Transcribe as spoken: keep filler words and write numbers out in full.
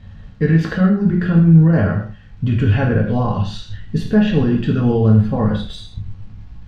It is currently becoming rare due to habitat loss, especially to the lowland forests.